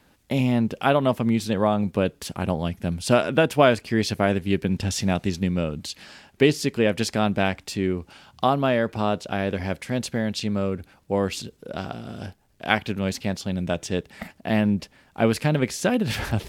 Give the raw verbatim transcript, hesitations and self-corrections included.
And I don't know if I'm using it wrong, but I don't like them. So that's why I was curious if either of you had been testing out these new modes. Basically, I've just gone back to, on my AirPods, I either have transparency mode or uh, active noise canceling, and that's it. And I was kind of excited about